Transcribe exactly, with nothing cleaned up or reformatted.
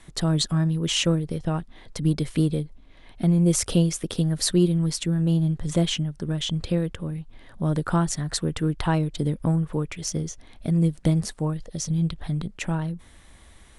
Tsar's army was sure, they thought, to be defeated, and in this case the King of Sweden was to remain in possession of the Russian territory, while the Cossacks were to retire to their own fortresses and live thenceforth as an independent tribe.